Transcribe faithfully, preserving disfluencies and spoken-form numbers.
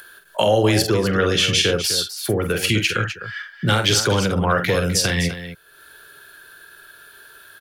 always building relationships for the future, not just going to the market and saying,